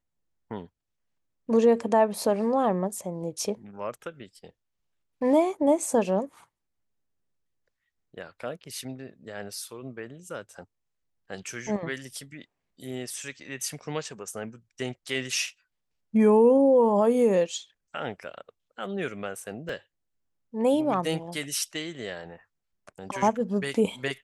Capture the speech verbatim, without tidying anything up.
Hı. Buraya kadar bir sorun var mı senin için? Var tabii ki. Ne? Ne sorun? Ya kanki şimdi yani sorun belli zaten. Yani çocuk Hı. belli ki bir e, sürekli iletişim kurma çabasında. Yani bu denk geliş Yo, hayır. kanka, anlıyorum ben seni de. Neyi Bu mi bir denk anlıyor? geliş değil yani. Yani çocuk Abi bu bek, bir... bek